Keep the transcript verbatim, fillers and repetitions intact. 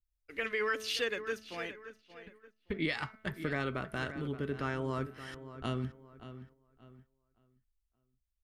It's gonna be worth shit at this point. Yeah, I forgot about that little bit of dialogue. Um, um,